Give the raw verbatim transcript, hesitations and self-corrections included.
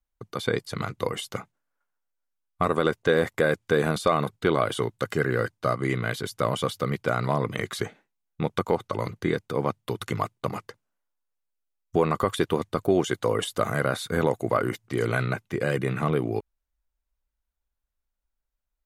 kaksituhattaseitsemäntoista. Arvelette ehkä, ettei hän saanut tilaisuutta kirjoittaa viimeisestä osasta mitään valmiiksi, mutta kohtalon tiet ovat tutkimattomat. Vuonna kaksituhattakuusitoista eräs elokuvayhtiö lennätti äidin Hollywood